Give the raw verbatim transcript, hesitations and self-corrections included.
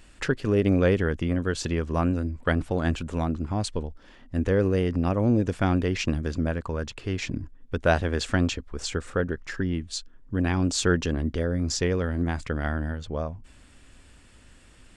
Matriculating later at the University of London, Grenfell entered the London Hospital, and there laid not only the foundation of his medical education, but that of his friendship with Sir Frederick Treves, renowned surgeon and daring sailor and master mariner as well.